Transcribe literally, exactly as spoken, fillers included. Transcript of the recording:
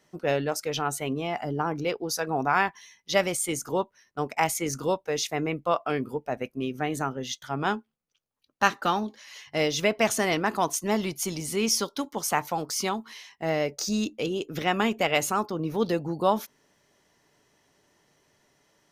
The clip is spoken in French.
lorsque j'enseignais l'anglais au secondaire, j'avais six groupes. Donc, à six groupes, je ne fais même pas un groupe avec mes vingt enregistrements. Par contre, euh, je vais personnellement continuer à l'utiliser, surtout pour sa fonction euh, qui est vraiment intéressante au niveau de Google